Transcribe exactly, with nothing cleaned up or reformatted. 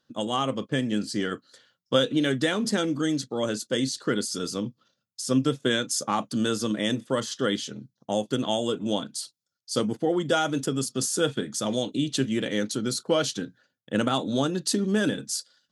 A lot of opinions here. But, you know, downtown Greensboro has faced criticism, some defense, optimism, and frustration, often all at once. So before we dive into the specifics, I want each of you to answer this question. In about one to two minutes,